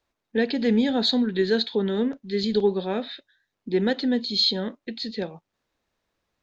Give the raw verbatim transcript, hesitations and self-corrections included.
L'Académie rassemble des astronomes, des hydrographes, des mathématiciens, et cetera.